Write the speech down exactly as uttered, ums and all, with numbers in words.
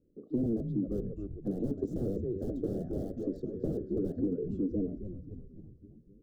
clean up some burgers. And I hate to say it, that's why I actually support your recommendations in it.